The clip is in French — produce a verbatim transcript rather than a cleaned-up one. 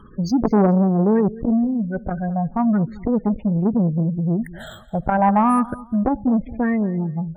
dit brièvement là est émise par un ensemble un petit peu raffiné d'individus. On parle alors d'atmosphère.